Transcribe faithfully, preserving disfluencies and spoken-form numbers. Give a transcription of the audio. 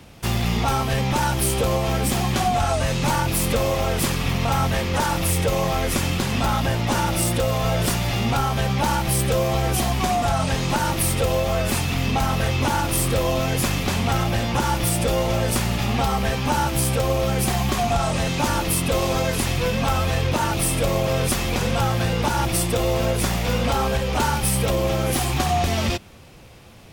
Mom and pop stores, mom and pop stores, mom and pop stores, mom and pop stores, mom and pop stores, mom and pop stores, mom and pop stores, mom and pop stores, mom and pop stores, mom and pop stores, mom and pop stores, mom and pop stores, mom and pop stores.